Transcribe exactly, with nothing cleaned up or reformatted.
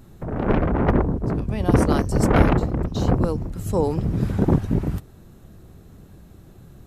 It's got very nice lines, this bird, and she will perform